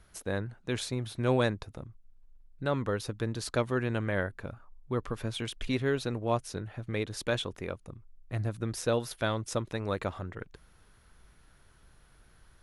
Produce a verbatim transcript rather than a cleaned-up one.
then, there seems no end to them. Numbers have been discovered in America, where Professors Peters and Watson have made a specialty of them, and have themselves found something like a hundred.